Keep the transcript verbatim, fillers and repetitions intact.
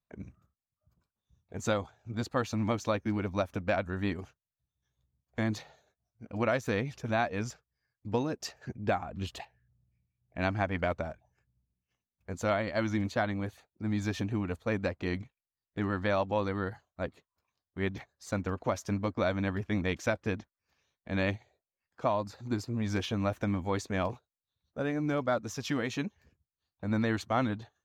And, and so this person most likely would have left a bad review. And what I say to that is bullet dodged. And I'm happy about that. And so I, I was even chatting with the musician who would have played that gig. They were available. They were like, we had sent the request in Book Live and everything. They accepted. And I called this musician, left them a voicemail, letting them know about the situation. And then they responded